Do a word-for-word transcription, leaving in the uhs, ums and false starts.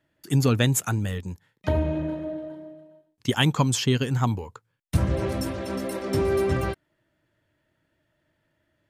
Insolvenz anmelden. Die Einkommensschere in Hamburg.